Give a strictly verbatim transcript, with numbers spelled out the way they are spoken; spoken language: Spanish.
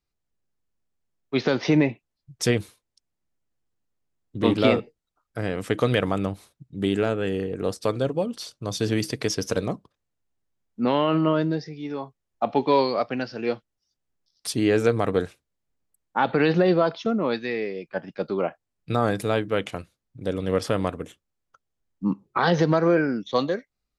¿Fuiste al cine? Sí, vi ¿Con la, quién? eh, fui con mi hermano, vi la de los Thunderbolts, no sé si viste que se estrenó. No, no, no he seguido. ¿A poco apenas salió? Sí, es de Marvel. Ah, ¿pero es live action o es de caricatura? No, es live action del universo de Marvel. Mm, Ah, ¿es de Marvel Thunder?